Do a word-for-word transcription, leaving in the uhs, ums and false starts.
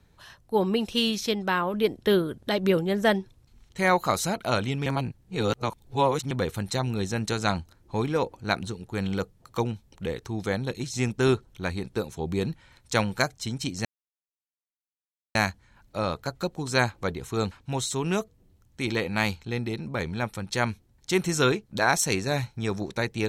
của Minh Thi trên báo điện tử Đại biểu Nhân dân. Theo khảo sát ở Liên minh hiểu sáu mươi bảy phần trăm người dân cho rằng hối lộ, lạm dụng quyền lực công để thu vén lợi ích riêng tư là hiện tượng phổ biến trong các chính trị gia ở các cấp quốc gia và địa phương. Một số nước tỷ lệ này lên đến bảy mươi lăm phần trăm. Trên thế giới đã xảy ra nhiều vụ tai tiếng